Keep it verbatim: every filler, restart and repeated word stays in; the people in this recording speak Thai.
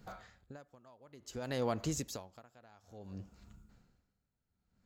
และผลออกว่าติดเชื้อในวันที่สิบสองกรกฎาคม